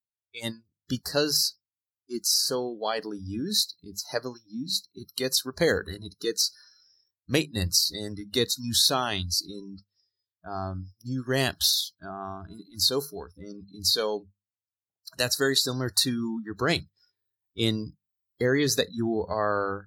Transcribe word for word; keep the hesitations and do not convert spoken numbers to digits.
And because it's so widely used, it's heavily used, it gets repaired, and it gets maintenance, and it gets new signs, and um, new ramps, uh, and, and so forth. And, and so that's very similar to your brain. In areas that you are